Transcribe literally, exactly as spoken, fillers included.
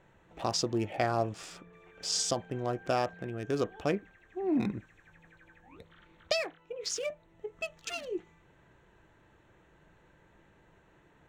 possibly have something like that. Anyway, there's a pipe. Hmm. There! Can you see it? A big tree!